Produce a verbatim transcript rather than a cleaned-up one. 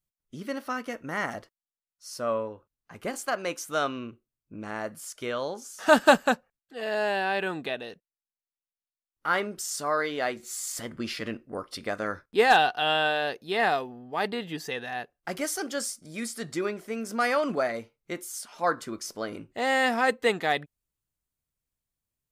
even if I get mad. So, I guess that makes them mad skills? Eh, I don't get it. I'm sorry I said we shouldn't work together. Yeah, uh, yeah, why did you say that? I guess I'm just used to doing things my own way. It's hard to explain. Eh, I think I'd...